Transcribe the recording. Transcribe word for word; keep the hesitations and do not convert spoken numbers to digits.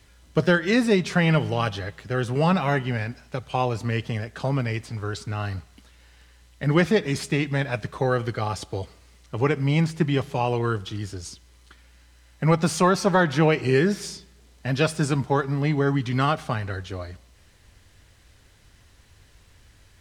But there is a train of logic. There is one argument that Paul is making that culminates in verse nine. And with it, a statement at the core of the gospel of what it means to be a follower of Jesus. And what the source of our joy is, and just as importantly, where we do not find our joy.